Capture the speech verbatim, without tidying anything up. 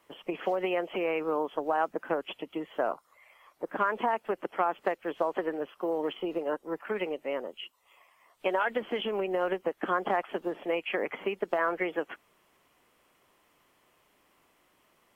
before the N C double A rules allowed the coach to do so. The contact with the prospect resulted in the school receiving a recruiting advantage. In our decision, we noted that contacts of this nature exceed the boundaries of